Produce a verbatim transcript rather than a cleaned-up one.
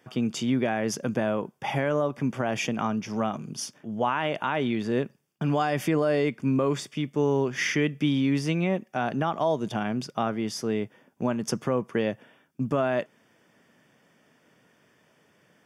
talking to you guys about parallel compression on drums, why I use it, and why I feel like most people should be using it. Uh, not all the times, obviously, when it's appropriate, but